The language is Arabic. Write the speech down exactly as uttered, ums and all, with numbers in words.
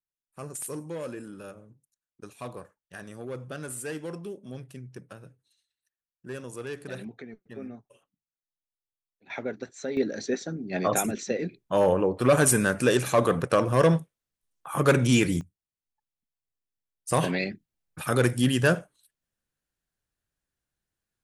الحالة الصلبة لل... للحجر، يعني هو اتبنى ازاي برضو ممكن تبقى ليا نظرية كده يعني حلوة. ممكن يمكن يكون الحجر ده اتسيل اساسا، يعني أصل اتعمل سائل. اه لو تلاحظ ان هتلاقي الحجر بتاع الهرم حجر جيري، صح؟ تمام. الحجر الجيري ده